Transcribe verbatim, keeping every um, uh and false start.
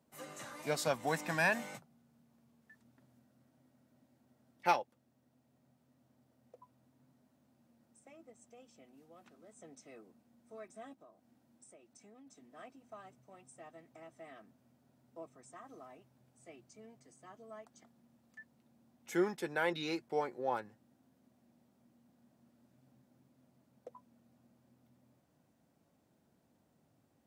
You also have voice command. Help. Say the station you want to listen to. For example, say tune to ninety-five point seven F M. Or for satellite, say tune to satellite. Tune to ninety-eight point one.